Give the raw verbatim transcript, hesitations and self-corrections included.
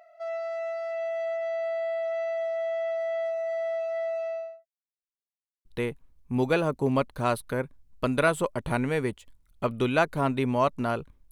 ਤੇ ਮੁਗ਼ਲ ਹਕੂਮਤ ਖ਼ਾਸਕਰ ਪੰਦਰਾਂ ਸੌ ਅਠੱਨਵੇਂ ਵਿੱਚ ਅਬਦੁੱਲਾ ਖਾਨ ਦੀ ਮੌਤ ਨਾਲ